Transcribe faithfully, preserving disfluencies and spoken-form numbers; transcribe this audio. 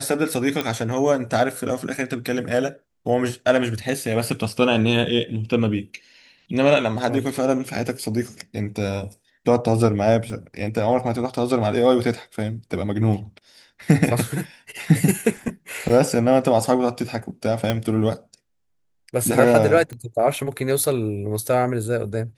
تستبدل صديقك عشان هو انت عارف في الاول وفي الاخر انت بتكلم آلة. هو مش آلة مش بتحس، هي بس بتصطنع ان هي ايه مهتمة بيك. انما لا، لما حد يكون فعلا في حياتك صديقك انت تقعد تهزر معاه بش... يعني انت عمرك ما هتروح تهزر مع الاي اي وتضحك، فاهم؟ تبقى مجنون. صح. بس انما انت مع اصحابك بتقعد تضحك وبتاع، فاهم؟ طول الوقت. بس دي احنا لحد حاجة. دلوقتي انت ما تعرفش ممكن يوصل لمستوى عامل ازاي قدام.